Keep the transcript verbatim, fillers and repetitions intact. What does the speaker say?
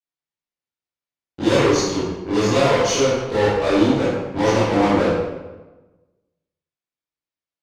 Я русский. Не знаю вообще, то Алина можно помогать.